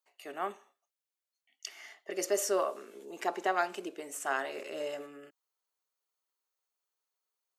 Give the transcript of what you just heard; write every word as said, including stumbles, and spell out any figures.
no? Perché spesso mi capitava anche di pensare, ehm,